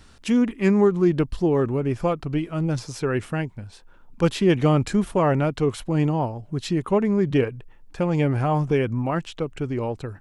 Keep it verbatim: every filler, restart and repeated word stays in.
Jude inwardly deplored what he thought to be unnecessary frankness, but she had gone too far not to explain all, which she accordingly did, telling him how they had marched up to the altar.